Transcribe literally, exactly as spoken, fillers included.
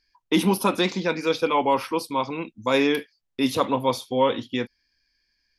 Ich muss tatsächlich an dieser Stelle aber auch Schluss machen, weil ich habe noch was vor. Ich gehe jetzt